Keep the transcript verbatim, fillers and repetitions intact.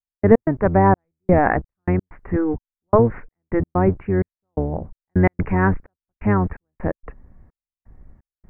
It isn't a bad idea at times to loaf and invite your soul, and then cast up accounts with it.